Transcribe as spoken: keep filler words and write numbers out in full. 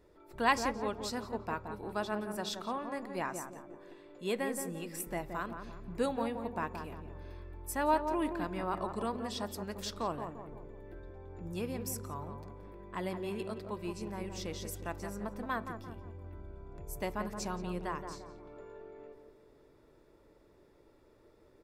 W klasie było trzech chłopaków uważanych za szkolne gwiazdy. Jeden z nich, Stefan, był moim chłopakiem. Cała trójka miała ogromny szacunek w szkole. Nie wiem skąd, ale mieli odpowiedzi na jutrzejszy sprawdzian z matematyki. Stefan chciał mi je dać.